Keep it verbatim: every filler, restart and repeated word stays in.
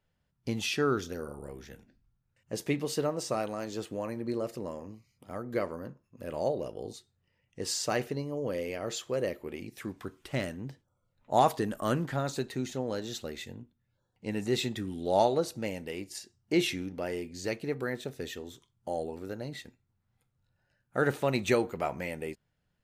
ensures their erosion. As people sit on the sidelines just wanting to be left alone, our government, at all levels, is siphoning away our sweat equity through pretend, often unconstitutional legislation, in addition to lawless mandates issued by executive branch officials all over the nation. I heard a funny joke about mandates.